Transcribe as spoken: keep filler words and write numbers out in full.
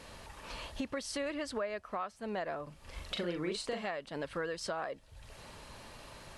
He pursued his way across the meadow till he reached the hedge on the further side.